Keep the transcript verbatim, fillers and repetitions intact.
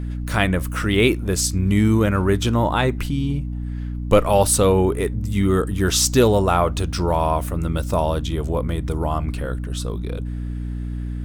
kind of create this new and original I P, but also it you're you're still allowed to draw from the mythology of what made the ROM character so good.